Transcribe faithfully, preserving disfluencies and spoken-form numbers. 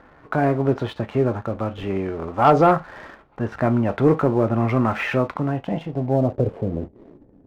jakby coś takiego, taka bardziej waza. To jest taka miniaturka, była drążona w środku, najczęściej to było na perfumy.